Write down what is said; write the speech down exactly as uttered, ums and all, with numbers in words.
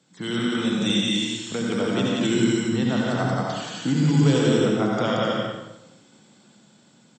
que lundi, près de la ville de Ménaka, une nouvelle attaque